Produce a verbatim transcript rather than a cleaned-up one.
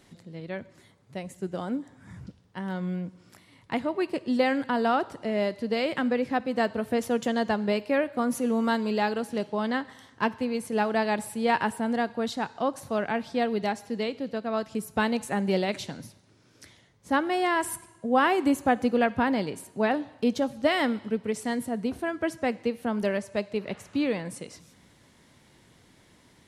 later, thanks to Don. Um, I hope we can learn a lot uh, today. I'm very happy that Professor Jonathan Becker, Councilwoman Milagros Lecuona, activist Laura Garcia, and Sandra Cuellar Oxford are here with us today to talk about Hispanics and the elections. Some may ask, why these particular panelists? Well, each of them represents a different perspective from their respective experiences.